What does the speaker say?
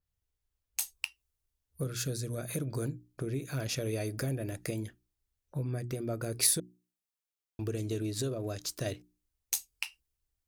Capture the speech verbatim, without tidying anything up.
Orushozi rwa Elgon ruri aha nsharo ya Uganda na Kenya omu matemba ga Kisumu omu burengyerwa izooba bwa Kitale.